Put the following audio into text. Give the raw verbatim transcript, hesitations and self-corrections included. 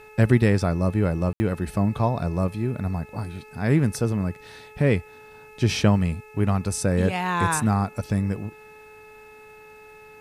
every day is I love you, I love you. Every phone call, I love you. And I'm like, wow. I even said something like, hey, just show me. We don't have to say it. Yeah. It's not a thing that... W-